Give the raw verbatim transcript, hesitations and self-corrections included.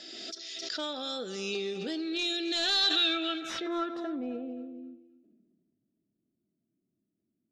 call you when you never once wrote to me.